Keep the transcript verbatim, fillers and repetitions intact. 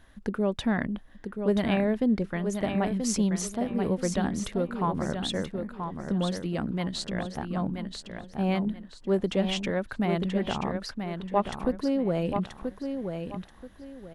The girl turned, the girl with an turned, air of indifference that might have seemed slightly overdone to a calmer observer than was the young minister at that moment, and, with a gesture of command to her dogs, walked quickly away and quickly away and quickly away.